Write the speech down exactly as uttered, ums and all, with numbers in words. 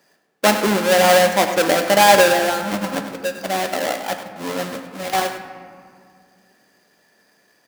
วันอื่นเวลาเราสอบเสร็จแล้วก็ได้เลยเวลาให้ทำอาทิตย์ก็ได้แต่ว่าอาทิตย์นี้มันไม่ได้